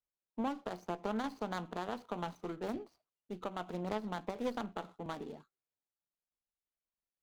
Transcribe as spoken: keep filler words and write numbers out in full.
Moltes cetones són emprades com a solvents i com a primeres matèries en perfumeria.